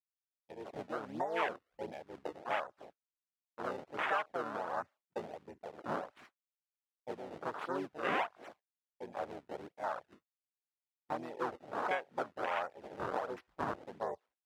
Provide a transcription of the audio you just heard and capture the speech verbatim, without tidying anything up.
and it will do more than everybody else. And it will suffer more than everybody else. And it will sleep less than everybody else. And it will set the bar as low as possible